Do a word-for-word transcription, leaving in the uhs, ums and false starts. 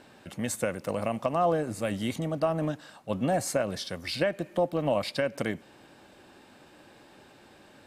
Місцеві телеграм-канали, за їхніми даними, одне селище вже підтоплено, а ще три